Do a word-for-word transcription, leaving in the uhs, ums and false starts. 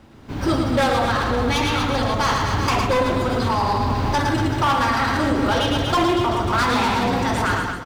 คือเดินลงมาคุณแม่ทักเลยว่าแบบแต่งตัวเหมือนคนท้องแต่คือตอนนั้นคือหนูก็รีบต้องรีบออกจากบ้านแล้วเพราะมันจะสั่น